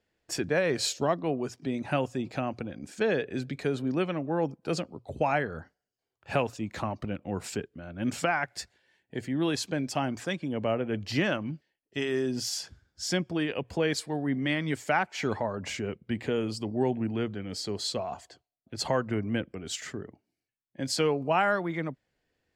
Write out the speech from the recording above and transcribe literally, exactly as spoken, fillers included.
today struggle with being healthy, competent, and fit is because we live in a world that doesn't require healthy, competent, or fit men. In fact, if you really spend time thinking about it, a gym is simply a place where we manufacture hardship because the world we lived in is so soft. It's hard to admit, but it's true. And so why are we going to